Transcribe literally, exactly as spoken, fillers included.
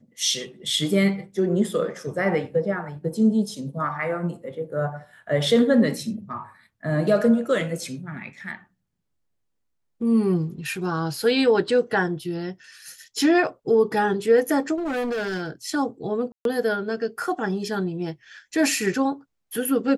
时时间，就你所处在的一个这样的一个经济情况，还有你的这个呃身份的情况，嗯、呃，要根据个人的情况来看。嗯，是吧？所以我就感觉，其实我感觉在中国人的像我们国内的那个刻板印象里面，这始终祖祖辈